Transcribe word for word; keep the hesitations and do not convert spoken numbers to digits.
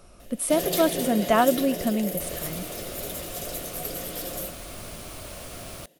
But Santa Claus is undoubtedly coming this time.